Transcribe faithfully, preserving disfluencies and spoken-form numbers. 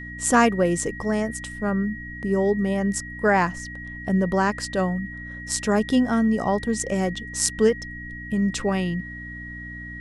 Sideways it glanced from the old man's grasp, and the black stone, striking on the altar's edge, split in twain.